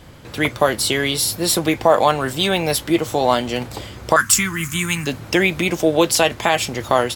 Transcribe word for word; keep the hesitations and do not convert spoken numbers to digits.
three-part series. This will be part one, reviewing this beautiful engine. Part two, reviewing the three beautiful Woodside passenger cars.